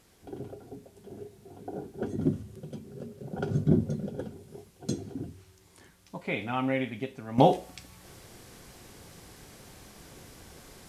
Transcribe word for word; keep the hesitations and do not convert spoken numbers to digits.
Okay, now I'm ready to get the remote.